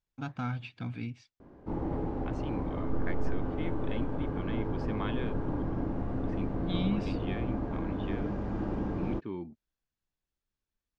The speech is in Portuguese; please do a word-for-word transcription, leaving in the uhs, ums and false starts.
da tarde, talvez. Assim, o kitesurf é incrível, né? E você malha tudo, assim, uma Isso. energia, uma energia muito